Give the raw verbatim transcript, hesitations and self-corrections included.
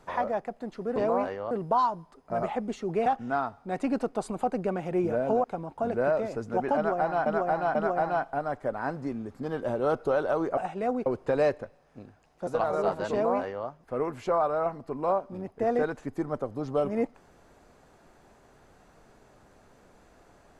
حاجه يا كابتن شوبير قوي. أيوة. البعض ما بيحبش يواجهها نعم. نتيجه التصنيفات الجماهيريه. لا هو كما قال الكتاب وقدوه. انا انا يعني انا انا انا, يعني. أنا انا كان عندي الاثنين الاهلاويه التقال قوي اهلاوي او الثلاثه فاروق الفيشاوي. ايوه فاروق الفيشاوي عليه رحمه الله. من الثالث كتير ما تاخدوش بالكم.